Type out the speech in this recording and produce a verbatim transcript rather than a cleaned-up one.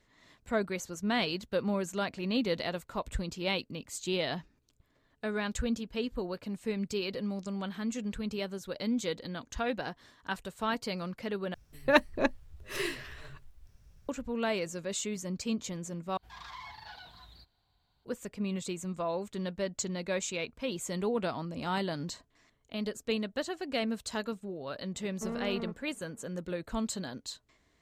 Progress was made, but more is likely needed out of COP twenty-eight next year. Around twenty people were confirmed dead and more than one hundred twenty others were injured in October after fighting on Kiriwina. Multiple layers of issues and tensions involved, with the communities involved in a bid to negotiate peace and order on the island. And it's been a bit of a game of tug-of-war in terms of aid and presence in the Blue Continent.